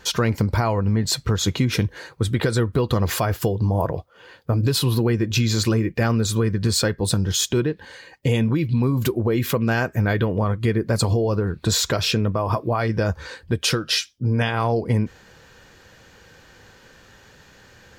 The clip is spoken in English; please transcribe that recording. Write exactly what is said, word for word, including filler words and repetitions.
strength and power in the midst of persecution was because they were built on a fivefold model. Um, this was the way that Jesus laid it down. This is the way the disciples understood it. And we've moved away from that. And I don't want to get it. That's a whole other discussion about how, why the, the church now in